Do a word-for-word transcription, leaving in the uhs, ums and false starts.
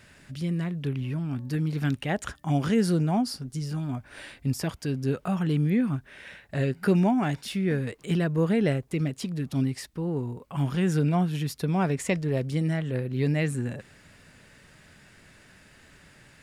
Biennale de Lyon deux mille vingt-quatre, en résonance, disons une sorte de hors les murs. Euh, comment as-tu euh, élaboré la thématique de ton expo en résonance justement avec celle de la Biennale lyonnaise ?